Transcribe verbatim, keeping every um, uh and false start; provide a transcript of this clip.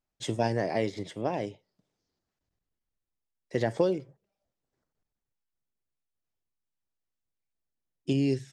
A gente vai, né? Aí a gente vai? Você já foi? Isso.